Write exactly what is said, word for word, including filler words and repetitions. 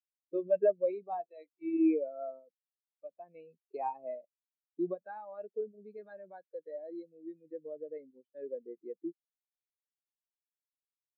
तो मतलब वही बात है कि अ, पता नहीं क्या है। तू बता और कोई मूवी के बारे में बात करते हैं यार, ये मूवी मुझे बहुत ज़्यादा इमोशनल कर देती है। तू